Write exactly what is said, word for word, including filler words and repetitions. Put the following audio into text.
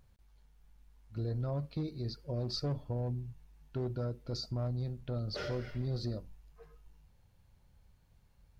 Glenorchy is also home to the Tasmanian Transport Museum.